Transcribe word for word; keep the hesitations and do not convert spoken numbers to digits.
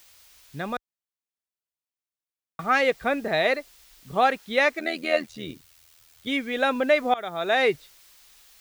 नमस्कार, अहाँ एखन धरि घर किएक नहि गेल छी? की विलम्ब नहि भऽ रहल अछि?